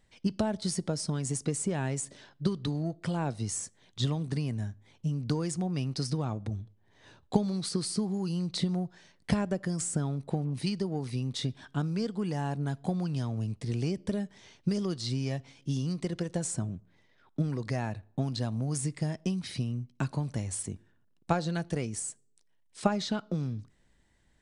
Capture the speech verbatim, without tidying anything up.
E participações especiais do duo Claves, de Londrina, em dois momentos do álbum. Como um sussurro íntimo, cada canção convida o ouvinte a mergulhar na comunhão entre letra, melodia e interpretação. Um lugar onde a música, enfim, acontece. Página três. Faixa um.